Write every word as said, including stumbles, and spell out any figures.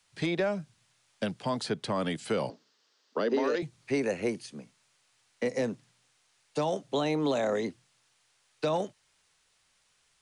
PETA and Punxsutawney Phil. Right, PETA, Marty? PETA hates me. And, and don't blame Larry. Don't